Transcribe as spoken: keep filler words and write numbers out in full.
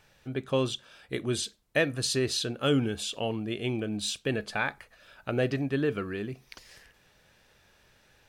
because it was emphasis and onus on the England spin attack, and they didn't deliver, really.